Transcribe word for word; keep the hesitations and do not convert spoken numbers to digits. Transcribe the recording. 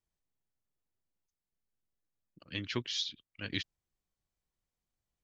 En çok üst,